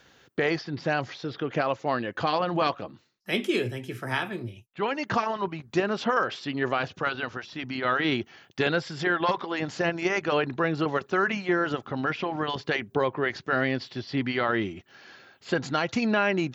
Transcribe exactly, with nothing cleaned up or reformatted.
based in San Francisco, California. Colin, welcome. Thank you. Thank you for having me. Joining Colin will be Dennis Hurst, Senior Vice President for C B R E. Dennis is here locally in San Diego and brings over thirty years of commercial real estate broker experience to C B R E. Since nineteen ninety,